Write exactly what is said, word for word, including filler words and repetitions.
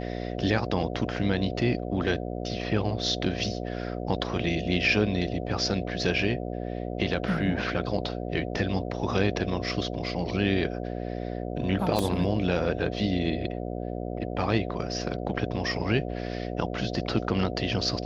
l'air dans toute l'humanité où la différence de vie entre les, les jeunes et les personnes plus âgées est la plus flagrante. Il y a eu tellement de progrès, tellement de choses qui ont changé. Nulle part dans le monde, la, la vie est, est pareille, quoi. Ça a complètement changé. Et en plus des trucs comme l'intelligence artificielle,